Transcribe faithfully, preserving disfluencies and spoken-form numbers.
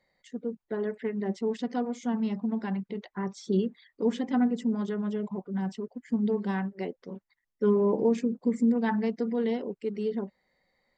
ছোটবেলার ফ্রেন্ড আছে, ওর সাথে অবশ্য আমি এখনো কানেক্টেড আছি। তো ওর সাথে আমার কিছু মজার মজার ঘটনা আছে। ও খুব সুন্দর গান গাইতো। তো ও সু- খুব সুন্দর গান গাইতো বলে ওকে দিয়ে